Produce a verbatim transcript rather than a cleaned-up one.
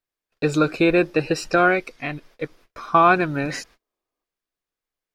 is located the historic and eponymous